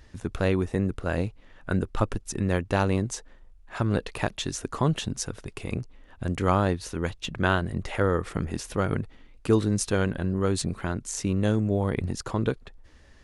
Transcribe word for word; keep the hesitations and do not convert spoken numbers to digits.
the play within the play, and the puppets in their dalliance, Hamlet catches the conscience of the king and drives the wretched man in terror from his throne. Guildenstern and Rosencrantz see no more in his conduct